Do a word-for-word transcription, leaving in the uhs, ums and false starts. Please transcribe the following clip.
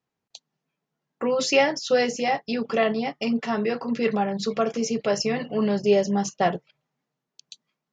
Rusia, Suecia y Ucrania en cambio confirmaron su participación unos días más tarde.